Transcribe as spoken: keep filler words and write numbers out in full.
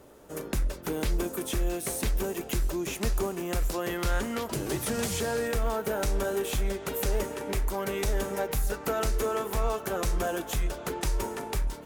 بهم بگو چه حسی داری که گوش میکنی حرفای منو. میتونی شبیه آدم بدشی فکر میکنی اینقدر دوست دارم تو رو واقعا برای چی؟